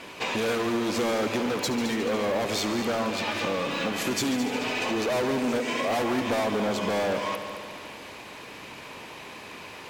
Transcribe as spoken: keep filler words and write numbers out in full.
Yeah, we was uh, giving up too many uh, offensive rebounds. Uh, number fifteen was out rebounding us by